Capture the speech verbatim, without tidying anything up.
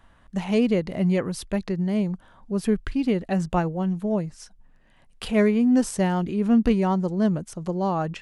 The hated and yet respected name was repeated as by one voice, carrying the sound even beyond the limits of the lodge.